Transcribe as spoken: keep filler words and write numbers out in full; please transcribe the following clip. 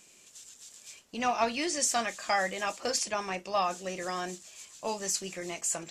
You know, I'll use this on a card, and I'll post it on my blog later on, oh, this week or next sometime.